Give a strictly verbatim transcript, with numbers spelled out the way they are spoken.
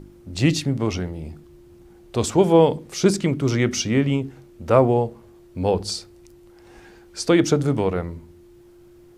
dziećmi Bożymi. To słowo wszystkim, którzy je przyjęli, dało moc. Stoję przed wyborem.